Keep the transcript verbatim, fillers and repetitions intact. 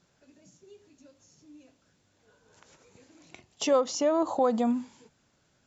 че все выходим